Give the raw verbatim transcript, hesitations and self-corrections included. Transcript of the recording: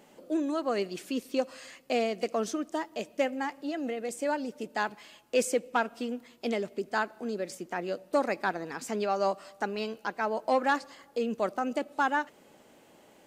un nuevo edificio eh, de consulta externa y en breve se va a licitar ese parking en el Hospital Universitario Torre Cárdenas. Se han llevado también a cabo obras importantes para